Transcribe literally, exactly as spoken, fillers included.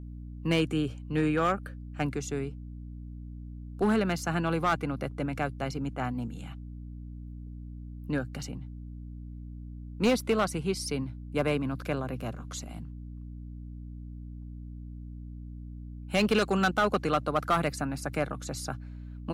Neiti New York, hän kysyi. Puhelimessa hän oli vaatinut, ettemme käyttäisi mitään nimiä. Nyökkäsin. Mies tilasi hissin ja vei minut kellarikerrokseen. Henkilökunnan taukotilat ovat kahdeksannessa kerroksessa,